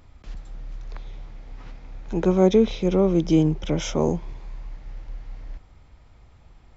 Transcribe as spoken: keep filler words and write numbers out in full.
говорю херовый день прошел